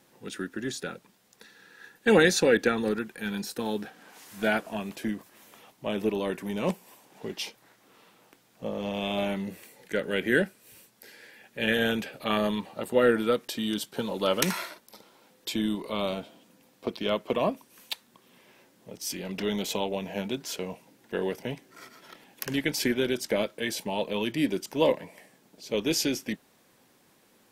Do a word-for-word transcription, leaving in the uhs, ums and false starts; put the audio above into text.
was reproduced at. Anyway, so I downloaded and installed that onto my little Arduino, which I've um, got right here. And um, I've wired it up to use pin eleven to uh, put the output on. Let's see, I'm doing this all one-handed, so bear with me. And you can see that it's got a small L E D that's glowing. So this is the